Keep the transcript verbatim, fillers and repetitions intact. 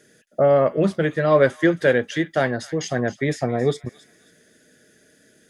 uh, usmjeriti na ove filtere čitanja, slušanja, pisanja i usmjeriti